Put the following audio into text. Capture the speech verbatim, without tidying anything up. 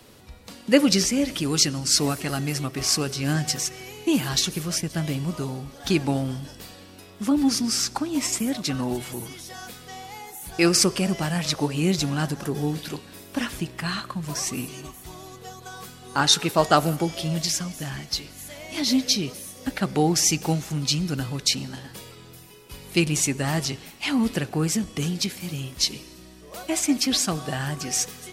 Devo dizer que hoje não sou aquela mesma pessoa de antes e acho que você também mudou. Que bom! Vamos nos conhecer de novo. Eu só quero parar de correr de um lado para o outro para ficar com você. Acho que faltava um pouquinho de saudade e a gente acabou se confundindo na rotina. Felicidade é outra coisa bem diferente. É sentir saudades,